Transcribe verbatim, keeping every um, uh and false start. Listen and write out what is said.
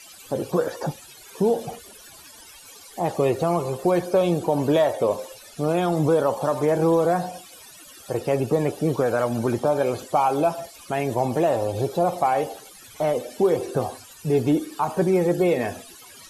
di questo. Uh. Ecco, diciamo che questo è incompleto, non è un vero e proprio errore, perché dipende comunque dalla mobilità della spalla, ma è incompleto. Se ce la fai è questo, devi aprire bene